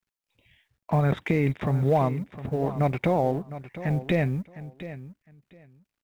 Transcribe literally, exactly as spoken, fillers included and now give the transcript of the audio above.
On a scale from one for not at all and ten